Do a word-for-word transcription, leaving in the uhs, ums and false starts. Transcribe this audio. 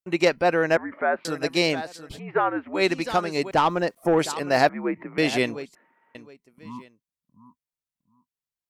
to get better in every facet of the game. He's on his way to becoming a dominant force in the heavyweight division.